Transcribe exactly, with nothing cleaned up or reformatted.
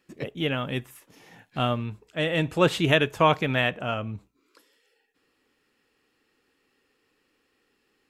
you know, it's, um, and plus she had a talk in that, um,